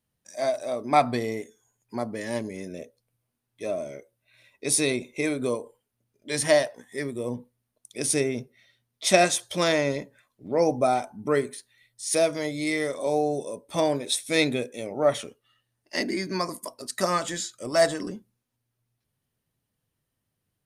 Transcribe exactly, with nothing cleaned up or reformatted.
Uh, uh, my bad. My bad. I mean that. Yeah. It's a here we go. This happened. Here we go. It's a chess playing robot breaks seven year old opponent's finger in Russia. Ain't these motherfuckers conscious, allegedly?